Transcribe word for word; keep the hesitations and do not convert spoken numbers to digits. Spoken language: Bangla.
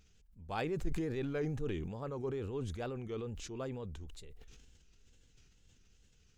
বাইরে থেকে রেললাইন ধরে মহানগরে রোজ গ্যালন গ্যালন চোলাই মদ ঢুকছে।